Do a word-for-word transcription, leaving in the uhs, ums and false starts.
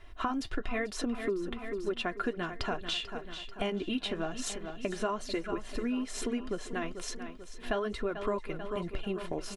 Hans prepared some food, which I could not touch, and each of us, exhausted with three sleepless nights, fell into a broken and painful